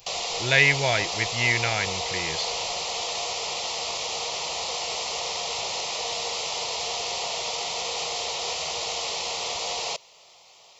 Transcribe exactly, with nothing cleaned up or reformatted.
Lay white with U nine, please.